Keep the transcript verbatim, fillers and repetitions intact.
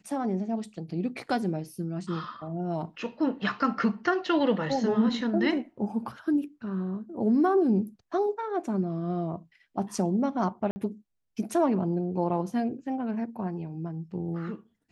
차만 인생 살고 싶지 않다. 이렇게까지 말씀을 하시니까. 어, 조금 약간 극단적으로 말씀을 너무, 하셨네? 어, 어, 그러니까. 엄마는 황당하잖아. 마치 엄마가 아빠를 또 비참하게 만든 거라고 생, 생각을 할 거 아니야, 엄마는 또. 그,